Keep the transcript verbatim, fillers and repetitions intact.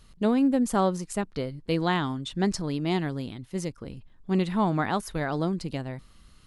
Knowing themselves accepted, they lounge, mentally, mannerly, and physically, when at home or elsewhere alone together.